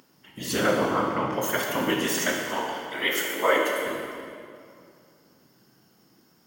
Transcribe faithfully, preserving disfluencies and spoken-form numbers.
Ils élaborent un plan pour faire tomber discrètement Griff White.